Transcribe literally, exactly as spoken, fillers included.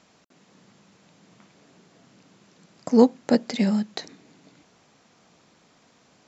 клуб патриот